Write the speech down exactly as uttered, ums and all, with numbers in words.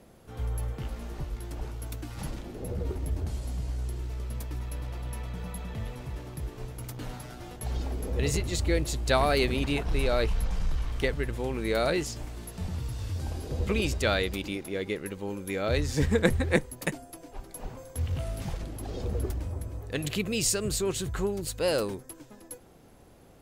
And is it just going to die immediately I get rid of all of the eyes? Please die immediately I get rid of all of the eyes. And give me some sort of cool spell.